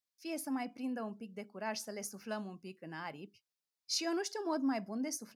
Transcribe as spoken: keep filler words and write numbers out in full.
fie să mai prindă un pic de curaj să le suflăm un pic în aripi. Și eu nu știu mod mai bun de suflat